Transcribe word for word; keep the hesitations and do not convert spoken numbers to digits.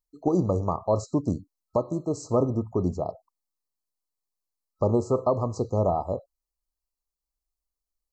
कोई महिमा और स्तुति पतित स्वर्गदूत को दी जाए। परमेश्वर अब हमसे कह रहा है